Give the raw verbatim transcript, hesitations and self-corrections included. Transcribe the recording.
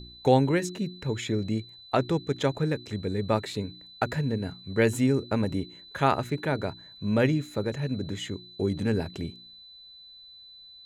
ꯀꯪꯒ꯭ꯔꯦꯁꯀꯤ ꯊꯧꯁꯤꯜꯗꯤ ꯑꯇꯣꯞꯄ ꯆꯥꯎꯈꯠꯂꯛꯂꯤꯕ ꯂꯩꯕꯥꯛꯁꯤꯡ, ꯑꯈꯟꯅꯅ ꯕ꯭ꯔꯥꯖꯤꯜ ꯑꯃꯗꯤ ꯈꯥ ꯑꯐ꯭ꯔꯤꯀꯥꯒ ꯃꯔꯤ ꯐꯒꯠꯍꯟꯕꯗꯨꯁꯨ ꯑꯣꯏꯗꯨꯅ ꯂꯥꯛꯂꯤ꯫